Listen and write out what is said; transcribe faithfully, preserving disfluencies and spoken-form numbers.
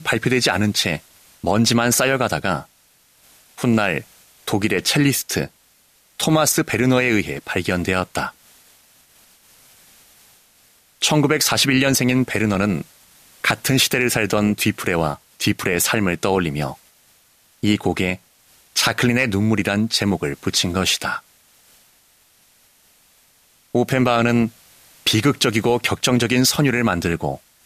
발표되지 않은 채 먼지만 쌓여가다가 훗날 독일의 첼리스트 토마스 베르너에 의해 발견되었다. 천구백사십일 년생인 베르너는 같은 시대를 살던 뒤프레와 뒤프레의 삶을 떠올리며 이 곡에 자클린의 눈물이란 제목을 붙인 것이다. 오펜바흐는 비극적이고 격정적인 선율을 만들고